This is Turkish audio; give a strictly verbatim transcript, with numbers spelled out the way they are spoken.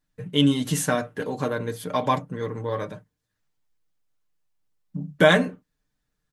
En iyi iki saatte o kadar net. sü- Abartmıyorum bu arada. Ben